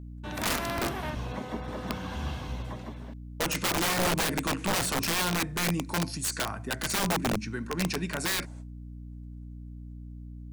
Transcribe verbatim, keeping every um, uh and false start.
Oggi parliamo di agricoltura sociale e beni confiscati. A Casal di Principe, in provincia di Caserta,